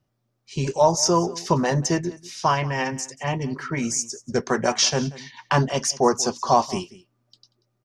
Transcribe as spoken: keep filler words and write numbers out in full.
He also fomented, financed, and increased the production and exports of coffee.